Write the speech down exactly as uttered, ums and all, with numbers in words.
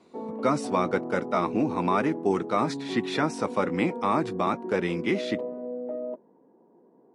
का स्वागत करता हूं हमारे पॉडकास्ट शिक्षा सफर में। आज बात करेंगे शिक्षा